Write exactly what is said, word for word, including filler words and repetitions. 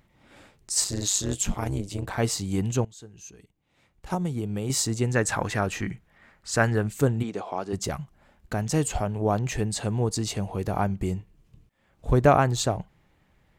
此时船已经开始严重渗水，他们也没时间再吵下去。三人奋力地划着桨，赶在船完全沉没之前回到岸边。回到岸上，